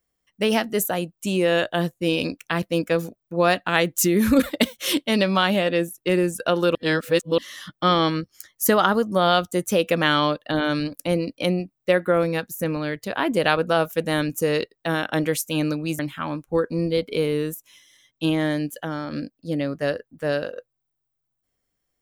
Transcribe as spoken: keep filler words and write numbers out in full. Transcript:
they have this idea, I think, I think of what I do. And in my head is, it is a little nervous. Um, so I would love to take them out um, and, and they're growing up similar to I did. I would love for them to uh, understand Louisiana and how important it is. And, um, you know, the, the,